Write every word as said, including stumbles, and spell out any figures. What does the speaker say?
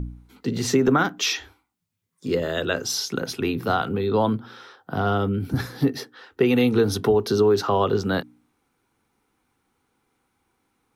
Did you see the match? Yeah, let's let's leave that and move on. Um, being an England supporter is always hard, isn't it?